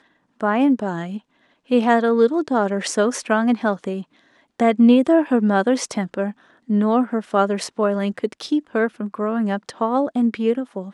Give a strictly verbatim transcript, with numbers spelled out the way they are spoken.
By and by, he had a little daughter so strong and healthy that neither her mother's temper nor her father's spoiling could keep her from growing up tall and beautiful.